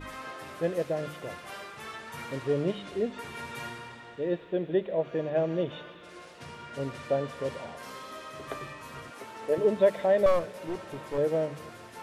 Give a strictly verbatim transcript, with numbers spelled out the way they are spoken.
denn er dankt Gott. Und wer nicht ist, der ist im Blick auf den Herrn nicht und dankt Gott auch. Denn unser keiner lebt sich selber,